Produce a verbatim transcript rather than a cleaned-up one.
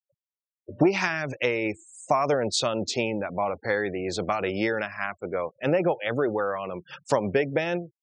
We have a father and son team that bought a pair of these about a year and a half ago, and they go everywhere on them, from Big Bend